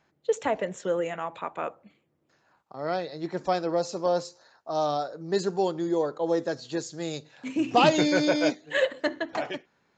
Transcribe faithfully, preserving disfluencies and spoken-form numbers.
Just type in Swilly and I'll pop up. All right. And you can find the rest of us uh, miserable in New York. Oh, wait, that's just me. Bye. Bye.